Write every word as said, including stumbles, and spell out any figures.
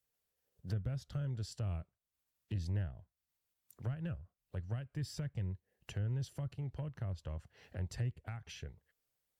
The best time to start is now. Right now. Like right this second, turn this fucking podcast off and take action.